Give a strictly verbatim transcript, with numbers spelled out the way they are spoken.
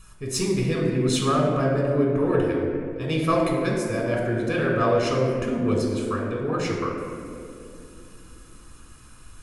It seemed to him that he was surrounded by men who adored him, and he felt convinced that, after his dinner, Balashov too was his friend and worshipper.